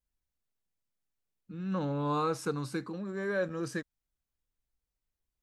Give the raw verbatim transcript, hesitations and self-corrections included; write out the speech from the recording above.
Nossa, não sei como, é, não sei.